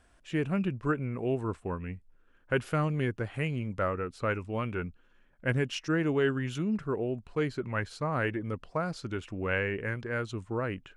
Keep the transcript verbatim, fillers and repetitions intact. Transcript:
She had hunted Britain over for me, had found me at the hanging bout outside of London, and had straightway resumed her old place at my side in the placidest way and as of right.